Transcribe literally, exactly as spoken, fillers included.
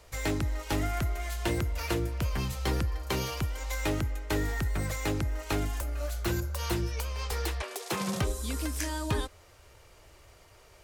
You can tell when